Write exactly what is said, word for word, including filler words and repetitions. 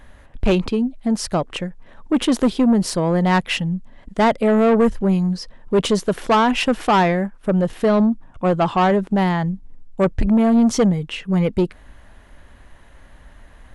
painting and sculpture, which is the human soul in action, that arrow with wings, which is the flash of fire from the film or the heart of man, or Pygmalion's image when it becomes